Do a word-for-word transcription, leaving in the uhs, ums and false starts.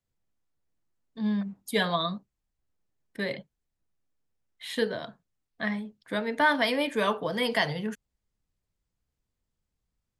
嗯，卷王，对，是的，哎，主要没办法，因为主要国内感觉就是。